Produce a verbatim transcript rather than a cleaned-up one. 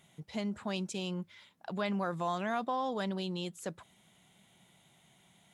pinpointing when we're vulnerable, when we need support.